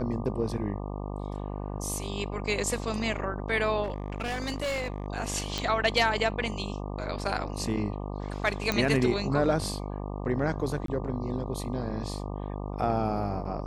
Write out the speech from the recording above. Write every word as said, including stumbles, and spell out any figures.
también te puede servir. Sí, porque ese fue mi error, pero realmente así, ahora ya, ya aprendí, o sea, sí. prácticamente Mira, Neri, estuve en... Una de las primeras cosas que yo aprendí en la cocina es a